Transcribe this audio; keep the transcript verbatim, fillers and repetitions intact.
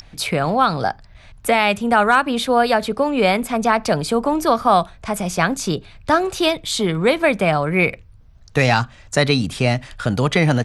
全忘了。在听到 Robbie 说要去公园参加整修工作后，他才想起当天是 Riverdale 日。对呀，在这一天，很多镇上的